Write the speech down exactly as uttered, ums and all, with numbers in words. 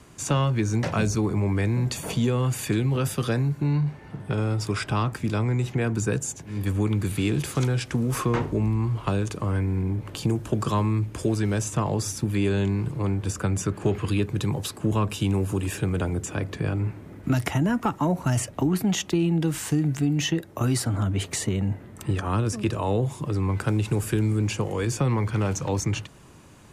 Wir sind also im Moment vier Filmreferenten, äh, so stark wie lange nicht mehr besetzt. Wir wurden gewählt von der Stufe, um halt ein Kinoprogramm pro Semester auszuwählen, und das Ganze kooperiert mit dem Obscura-Kino, wo die Filme dann gezeigt werden. Man kann aber auch als Außenstehender Filmwünsche äußern, habe ich gesehen. Ja, das geht auch. Also man kann nicht nur Filmwünsche äußern, man kann als Außenstehender